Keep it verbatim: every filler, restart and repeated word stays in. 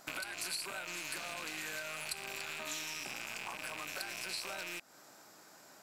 Back, just let me go, yeah. I'm coming back, just let me